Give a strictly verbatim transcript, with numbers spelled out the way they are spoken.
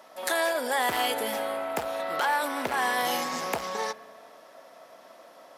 Geleiden, bang mij.